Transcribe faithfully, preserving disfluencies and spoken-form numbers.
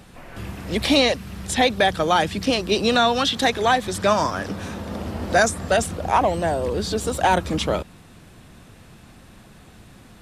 You can't take back a life. You can't get, you know, once you take a life, it's gone. That's, that's, I don't know. It's just, it's out of control.